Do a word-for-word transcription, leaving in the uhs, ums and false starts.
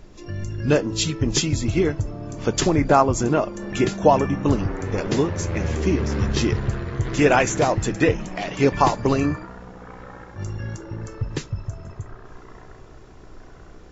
Nothing cheap and cheesy here. For twenty dollars and up, get quality bling that looks and feels legit. Get iced out today at Hip Hop Bling.